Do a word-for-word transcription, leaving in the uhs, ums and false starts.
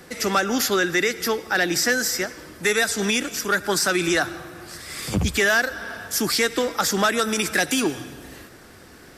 hecho mal uso del derecho a la licencia debe asumir su responsabilidad y quedar sujeto a sumario administrativo